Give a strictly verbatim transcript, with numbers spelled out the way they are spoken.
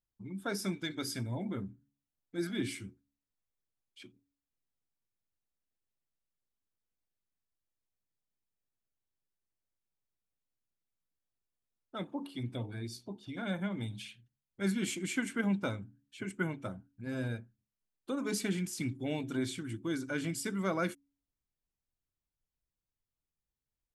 Não faz tanto tempo assim, não, meu. Mas, bicho. ti- Ah, um pouquinho, talvez. Um pouquinho, é, realmente. Mas, bicho, deixa eu te perguntar. Deixa eu te perguntar. É, toda vez que a gente se encontra, esse tipo de coisa, a gente sempre vai lá e